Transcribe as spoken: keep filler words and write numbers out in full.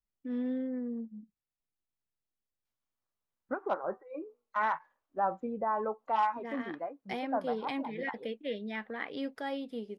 Ừm, rất là nổi tiếng. À, là Vida Loca hay cái Dạ, gì đấy, những cái em tên bài thì hát em là thấy như là vậy. cái thể nhạc loại u ca thì